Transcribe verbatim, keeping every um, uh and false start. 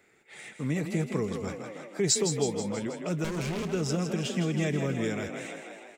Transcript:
У меня к тебе просьба. Христом Богом молю, одолжи до завтрашнего дня револьвера.